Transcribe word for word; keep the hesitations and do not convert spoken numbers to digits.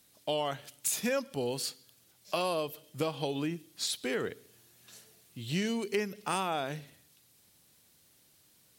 are temples of the Holy Spirit. You and I